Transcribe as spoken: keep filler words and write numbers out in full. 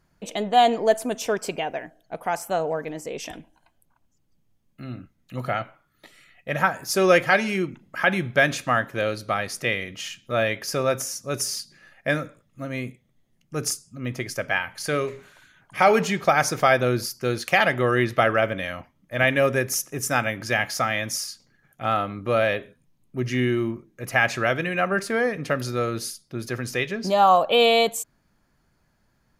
And then let's mature together across the organization. Mm, okay. And how, so like, how do you, how do you benchmark those by stage? Like, so let's, let's, and let me, let's, let me take a step back. So how would you classify those, those categories by revenue? And I know that's, it's not an exact science, um, but would you attach a revenue number to it in terms of those, those different stages? No, it's,